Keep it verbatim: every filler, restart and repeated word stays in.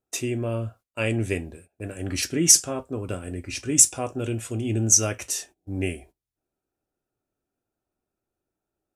Thema Einwände. Wenn ein Gesprächspartner oder eine Gesprächspartnerin von Ihnen sagt, nee,